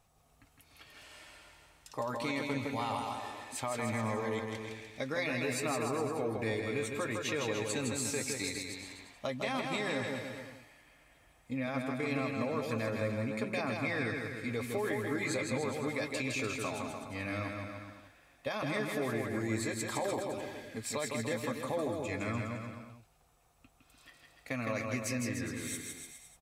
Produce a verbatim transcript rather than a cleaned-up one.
Car camping, wow, it's hot in here already. Now granted, it's not a real cold day, but it's pretty chilly. It's in the sixties. Like down here, you know, after being up north and everything, when you come down here, you know, forty degrees up north, we got t-shirts on, you know. Down here, forty degrees, it's cold. It's like a different cold, you know. Kind of like gets into your